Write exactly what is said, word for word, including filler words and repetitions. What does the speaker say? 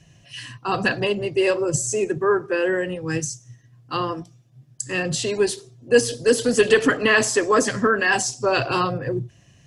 um, that made me be able to see the bird better anyways. Um, and she was, this, this was a different nest. It wasn't her nest, but um, it